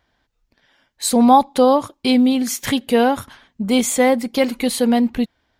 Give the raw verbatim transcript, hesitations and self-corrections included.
Son mentor, Emil Stricker, décède quelques semaines plus tard.